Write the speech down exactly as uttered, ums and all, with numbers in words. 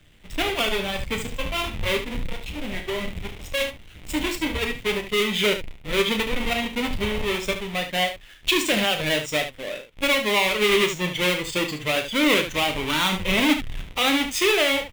Somebody lá esqueceu de papel que não tinha um negócio. So just be ready for the occasion. Imagine the little line come through or something like that. Just to have a heads up for it. But overall, it really is an enjoyable state to drive through and drive around in until